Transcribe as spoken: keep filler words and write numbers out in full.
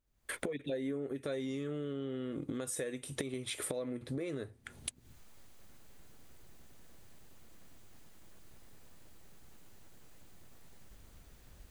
Pô, e tá aí, um, e tá aí um- uma série que tem gente que fala muito bem, né?